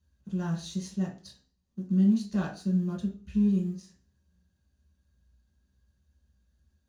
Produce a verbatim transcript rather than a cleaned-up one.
At last she slept, with many starts and muttered pleadings.